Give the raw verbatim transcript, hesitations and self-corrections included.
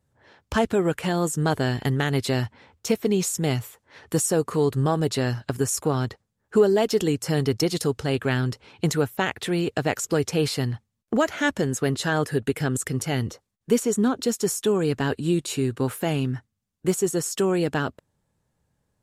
Piper Raquel's mother and manager, Tiffany Smith, the so-called momager of the squad, who allegedly turned a digital playground into a factory of exploitation. What happens when childhood becomes content? This is not just a story about YouTube or fame. This is a story about